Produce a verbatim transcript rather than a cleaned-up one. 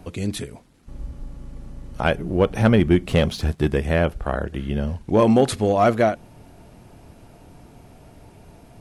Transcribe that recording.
look into. I, what? How many boot camps did they have prior? Do you know? Well, multiple. I've got